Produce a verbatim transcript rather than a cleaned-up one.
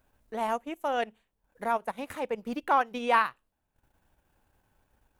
แล้วพี่เฟิร์นเราจะให้ใครเป็นพิธีกรดีอะ